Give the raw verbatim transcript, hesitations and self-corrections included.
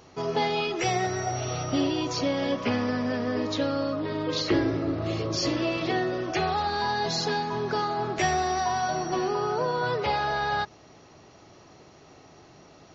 悲怜一切的众生，昔人多生功德无量。